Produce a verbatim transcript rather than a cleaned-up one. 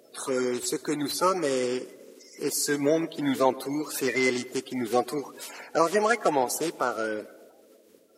Entre ce que nous sommes et, et ce monde qui nous entoure, ces réalités qui nous entourent. Alors j'aimerais commencer par euh,